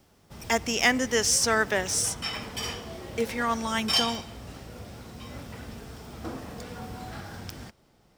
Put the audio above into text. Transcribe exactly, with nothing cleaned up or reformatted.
At the end of this service, if you're online, don't